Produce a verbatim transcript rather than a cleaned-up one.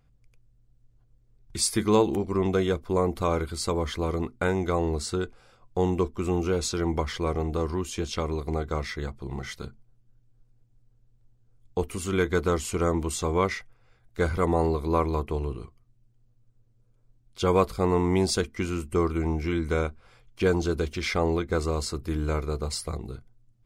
İstiqlal uğrunda yapılan tarixi savaşların ən qanlısı on doqquzuncu əsrin başlarında Rusiya çarlığına qarşı yapılmışdı. otuz ilə qədər sürən bu savaş qəhrəmanlıqlarla doludur. Cavad xanın min səkkiz yüz dördüncü ildə Gəncədəki şanlı qəzası dillərdə dastandı.